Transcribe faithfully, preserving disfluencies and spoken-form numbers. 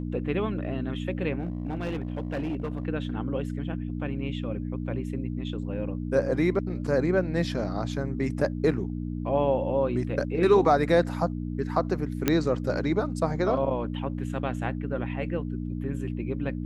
ت- تقريبا انا مش فاكر، هي مام- ماما هي اللي بتحط عليه اضافه كده عشان اعمله ايس كريم، مش عارف بيحط عليه نشا ولا بيحط عليه سنه نشا صغيره. تقريبا تقريبا نشا عشان بيتقله. اه اه بيتقله يتقله. وبعد كده يتحط بيتحط في الفريزر تقريبا، صح كده؟ اه تحط سبع ساعات كده ولا حاجه، وت- وتنزل تجيب لك